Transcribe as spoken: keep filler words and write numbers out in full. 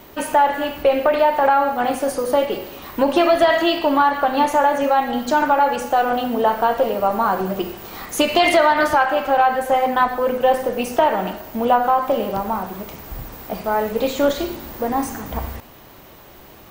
વિસ્તારથી પેમ્પડિયા તળાવ ગણેશ સોસાયટી મુખ્ય બજારથી કુમાર કન્યાશાળા જેવા નીચાણવાળા વિસ્તારોની મુલાકાત લેવામાં આવી હતી। સિત્તેર જવાનો સાથે થરાદ શહેરના પૂરગ્રસ્ત વિસ્તારોની મુલાકાત લેવામાં આવી હતી। અહેવાલ ગિરીશ જોશી, બનાસકાંઠા।